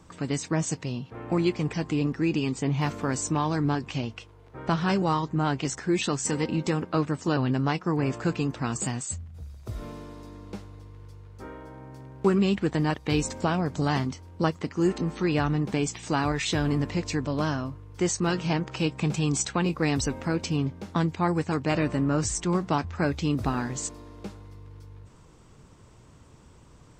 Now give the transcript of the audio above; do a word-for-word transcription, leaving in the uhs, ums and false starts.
for this recipe, or you can cut the ingredients in half for a smaller mug cake. The high-walled mug is crucial so that you don't overflow in the microwave cooking process. When made with a nut-based flour blend, like the gluten-free almond-based flour shown in the picture below, this mug hemp cake contains twenty grams of protein, on par with or better than most store-bought protein bars.